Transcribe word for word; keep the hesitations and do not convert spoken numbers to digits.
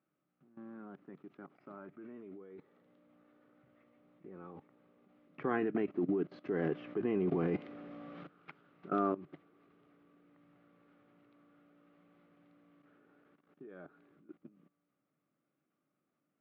I think it's outside, but anyway, you know, trying to make the wood stretch, but anyway, um, yeah,